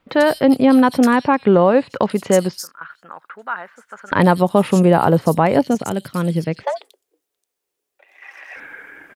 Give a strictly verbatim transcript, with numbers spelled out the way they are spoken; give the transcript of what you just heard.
in ihrem Nationalpark läuft offiziell bis zum achten Oktober. Heißt es, dass in einer Woche schon wieder alles vorbei ist, dass alle Kraniche weg sind?